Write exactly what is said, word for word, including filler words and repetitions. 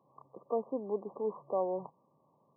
Спасибо, буду слушать того.